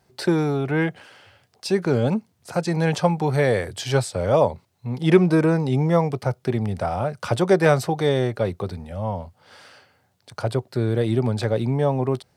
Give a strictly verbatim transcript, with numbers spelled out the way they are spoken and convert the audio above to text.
트를 찍은 사진을 첨부해 주셨어요. 음, 이름들은 익명 부탁드립니다. 가족에 대한 소개가 있거든요. 가족들의 이름은 제가 익명으로